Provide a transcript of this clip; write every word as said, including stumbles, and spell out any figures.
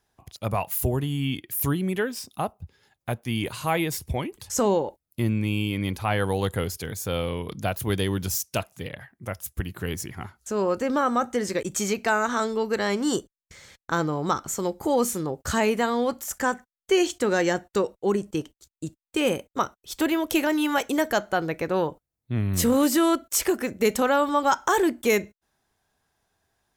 about forty-three meters up at the highest point. So in the in the entire roller coaster. So that's where they were just stuck there. That's pretty crazy, huh? そうでまあ待ってる時間いちじかんはんごぐらいにあのまあそのコースの階段を使って人がやっと降りていってまあ一人も怪我人はいなかったんだけど、うん、頂上近くでトラウマがあるけ